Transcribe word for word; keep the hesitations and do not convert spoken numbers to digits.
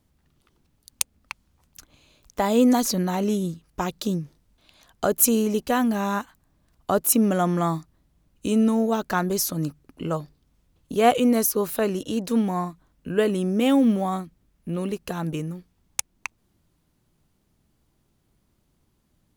Tai nationali parking oti likanga oti mlomlo inu waka be soni lo ye UNESCO feli idumo lueli meumwa nu likambenu.